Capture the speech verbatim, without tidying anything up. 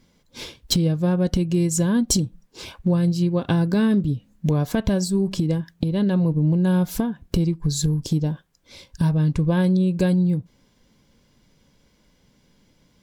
Kyeyava abategeeza nti Wanjiibwa agambye bw'afa tazuukira era nammwe bwe munaafa teri kuzuukira. Abantu baanyiiga nnyo.